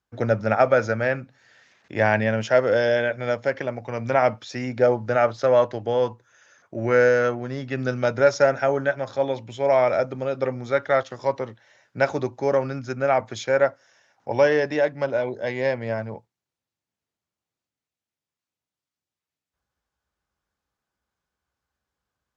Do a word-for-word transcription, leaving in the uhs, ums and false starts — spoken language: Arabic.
كنا بنلعبها زمان. يعني انا مش عارف، آه، احنا انا فاكر لما كنا بنلعب سيجا وبنلعب سبع طوبات و... ونيجي من المدرسة نحاول ان احنا نخلص بسرعة على قد ما نقدر المذاكرة عشان خاطر ناخد الكورة وننزل نلعب في الشارع. والله هي دي اجمل أو- ايام يعني.